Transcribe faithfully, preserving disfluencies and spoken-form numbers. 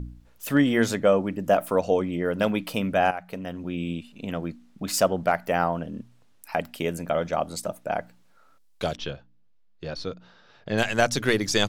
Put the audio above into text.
Three years ago, we did that for a whole year, and then we came back, and then we, you know, we, we settled back down and had kids and got our jobs and stuff back. Gotcha. Yeah. So, and and that's a great example